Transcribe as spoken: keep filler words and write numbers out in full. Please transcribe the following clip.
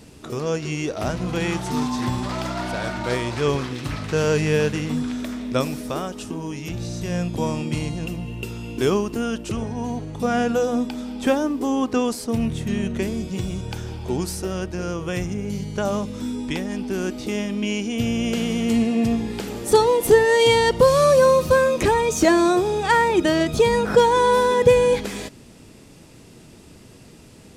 可以安慰自己，在没有你的夜里，能发出一线光明，留得住快乐，全部都送去给你，苦涩的味道变得甜蜜。从此也不用分开，相爱的天和地。